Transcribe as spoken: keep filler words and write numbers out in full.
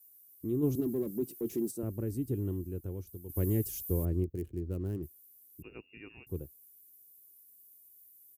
Не нужно было быть очень сообразительным для того, чтобы понять, что они пришли за нами. Куда?